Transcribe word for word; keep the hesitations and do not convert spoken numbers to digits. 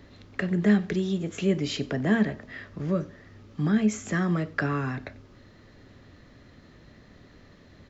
Когда приедет следующий подарок в My Summer Car?